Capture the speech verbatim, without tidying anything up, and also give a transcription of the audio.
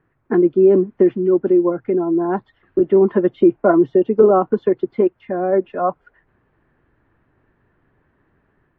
And again, there's nobody working on that. We don't have a chief pharmaceutical officer to take charge of